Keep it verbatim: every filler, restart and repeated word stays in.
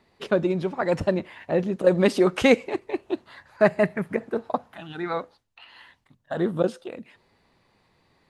ما تيجي نشوف حاجة تانية. قالت لي طيب ماشي اوكي. يعني بجد الحوار كان غريب قوي. غريب بس يعني.